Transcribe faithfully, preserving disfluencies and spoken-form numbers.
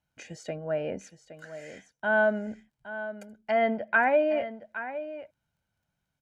interesting ways. Interesting ways. Um, um, and I and I